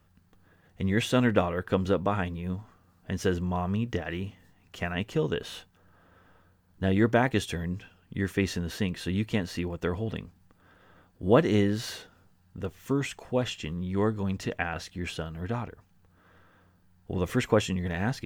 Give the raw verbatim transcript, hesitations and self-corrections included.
and your son or daughter comes up behind you and says, "Mommy, Daddy, can I kill this?" Now your back is turned, you're facing the sink, so you can't see what they're holding. What is the first question you're going to ask your son or daughter? Well, the first question you're going to ask